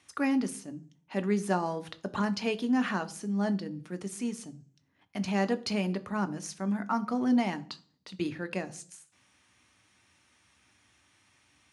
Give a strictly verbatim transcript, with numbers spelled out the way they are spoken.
Grandison had resolved upon taking a house in London for the season, and had obtained a promise from her uncle and aunt to be her guests.